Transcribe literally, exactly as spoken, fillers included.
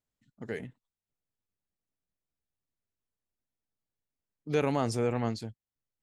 Ok. De romance, de romance.